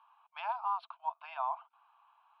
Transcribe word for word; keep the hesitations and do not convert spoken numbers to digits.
May I ask what they are?